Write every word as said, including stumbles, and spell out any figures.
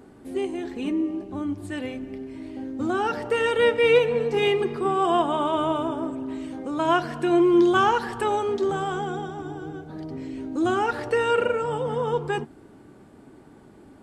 Sich hin und zurück lacht der Wind in Chor, lacht und lacht und lacht, lacht der Robert.